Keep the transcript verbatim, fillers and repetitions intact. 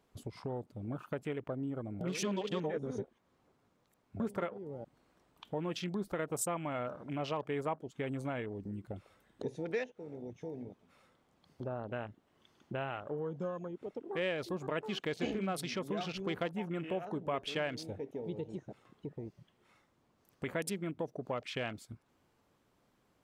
Ушел-то. Мы же хотели по-мирному. Быстро. Он очень быстро это самое нажал перезапуск, я не знаю его ника. СВДшка у него, что у него? Да, да. Да. Ой, да, мои патроны. Э, слушай, братишка, если ты нас еще слышишь, приходи в ментовку и пообщаемся. Витя, тихо, тихо, Витя. Приходи в ментовку, пообщаемся.